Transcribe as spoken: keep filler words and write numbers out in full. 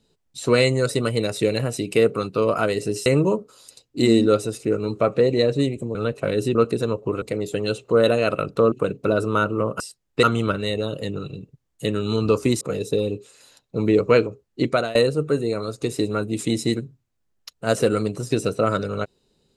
sueños, imaginaciones, así que de pronto a veces tengo y Ujú. los escribo en un papel y eso, y como en la cabeza y lo que se me ocurre que mis sueños poder agarrar todo, poder plasmarlo a mi manera en un, en un mundo físico, puede ser un videojuego. Y para eso, pues digamos que sí es más difícil hacerlo mientras que estás trabajando en una...